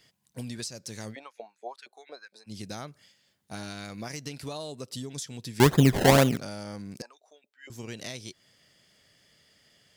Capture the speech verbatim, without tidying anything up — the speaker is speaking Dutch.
om die wedstrijd te gaan winnen of om voor te komen. Dat hebben ze niet gedaan. Uh, maar ik denk wel dat die jongens gemotiveerd genoeg zijn. Um, en ook gewoon puur voor hun eigen